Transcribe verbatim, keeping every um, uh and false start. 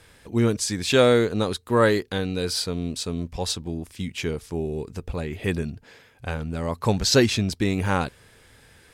We went to see the show, and that was great, and there's some, some possible future for the play Hidden. Um, there are conversations being had.